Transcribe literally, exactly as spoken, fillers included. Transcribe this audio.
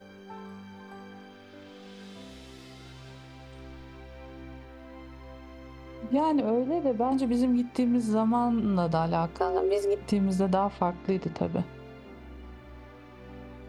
Yani öyle de bence bizim gittiğimiz zamanla da alakalı. Biz gittiğimizde daha farklıydı tabii.